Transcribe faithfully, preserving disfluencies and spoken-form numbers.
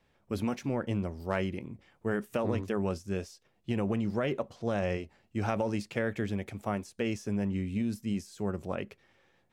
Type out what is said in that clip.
was much more in the writing, where it felt mm. like there was this, you know, when you write a play, you have all these characters in a confined space, and then you use these sort of like